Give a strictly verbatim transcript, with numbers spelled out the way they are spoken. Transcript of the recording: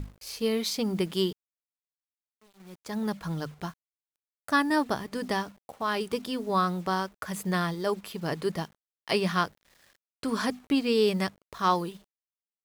ꯁꯦꯌꯔꯁꯤꯡꯗꯒꯤ ꯇꯣꯏꯅ ꯆꯪꯅ ꯐꯪꯂꯛꯄ ꯀꯥꯟꯅꯕ ꯑꯗꯨꯗ ꯈ꯭ꯋꯥꯏꯗꯒꯤ ꯋꯥꯡꯕ ꯈꯥꯖꯅꯥ ꯂꯧꯈꯤꯕ ꯑꯗꯨꯗ ꯑꯩꯍꯥꯛ ꯇꯨꯍꯠꯄꯤꯔꯦꯅ ꯐꯥꯎꯢ ꯫